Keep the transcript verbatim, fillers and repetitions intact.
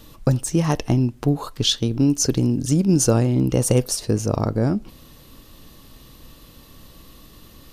Und sie hat ein Buch geschrieben zu den sieben Säulen der Selbstfürsorge.